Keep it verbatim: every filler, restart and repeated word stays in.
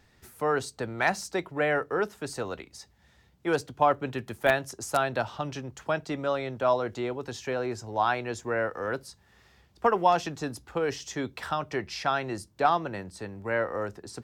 First domestic rare earth facilities. U S Department of Defense signed a one hundred twenty million dollars deal with Australia's Lynas Rare Earths. It's part of Washington's push to counter China's dominance in rare earth supply.